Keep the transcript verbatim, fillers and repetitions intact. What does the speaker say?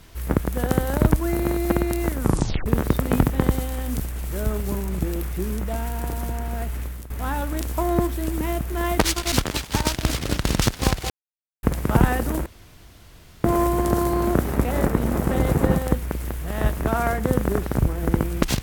The weary to sleep and the wounded to die, while reposing at night by the wolf carrying faggot that guarded the slain.